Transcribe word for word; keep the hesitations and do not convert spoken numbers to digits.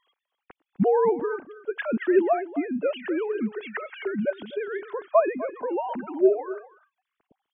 Moreover, the country lacked the industrial infrastructure necessary for fighting a prolonged war.